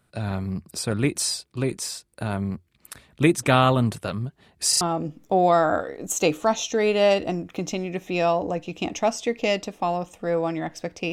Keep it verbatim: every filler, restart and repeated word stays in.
Um, so let's let's um, let's garland them, um, or stay frustrated and continue to feel like you can't trust your kid to follow through on your expectations.